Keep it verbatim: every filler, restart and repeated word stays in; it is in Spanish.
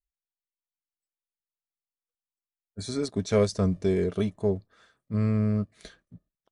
Eso se escucha bastante rico. Mm,